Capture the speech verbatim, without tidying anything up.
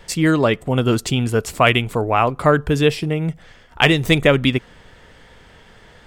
this year, like one of those teams that's fighting for wild card positioning. I didn't think that would be the